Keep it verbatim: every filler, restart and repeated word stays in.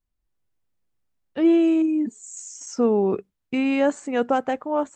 Isso! E assim, eu tô até com o